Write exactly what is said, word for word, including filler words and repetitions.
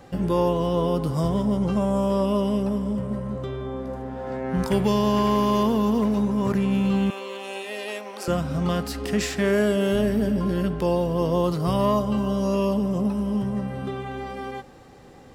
بادها غباریم زحمت کش بادها